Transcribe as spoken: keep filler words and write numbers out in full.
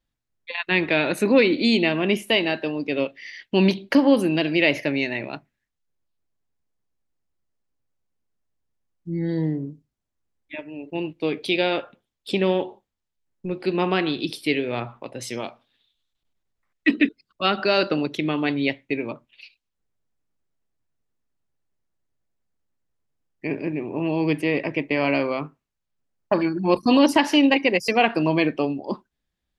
いや、なんか、すごいいいな、真似したいなって思うけど、もう三日坊主になる未来しか見えないわ。うん。いや、もう本当気が、気の向くままに生きてるわ、私は。ワークアウトも気ままにやってるわ。うん、でも、もう口開けて笑うわ。多分もうその写真だけでしばらく飲めると思う。